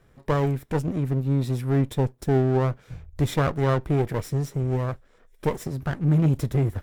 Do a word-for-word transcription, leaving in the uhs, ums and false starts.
Dave doesn't even use his router to uh, dish out the I P addresses. He uh, gets his Mac Mini to do that.